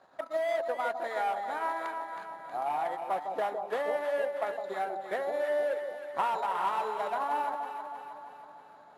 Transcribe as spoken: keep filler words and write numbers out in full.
Dumatayana ay pasyal de, pasyal de, halahala na.